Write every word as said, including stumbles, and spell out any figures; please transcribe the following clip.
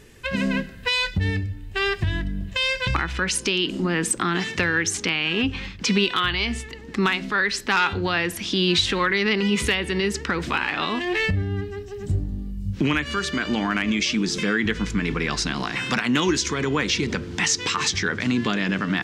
Our first date was on a Thursday. To be honest, my first thought was he's shorter than he says in his profile. When I first met Lauren, I knew she was very different from anybody else in L A. But I noticed right away she had the best posture of anybody I'd ever met.